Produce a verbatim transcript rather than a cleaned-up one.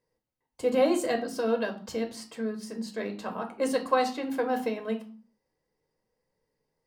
Today's episode of Tips, Truths, and Straight Talk is a question from a family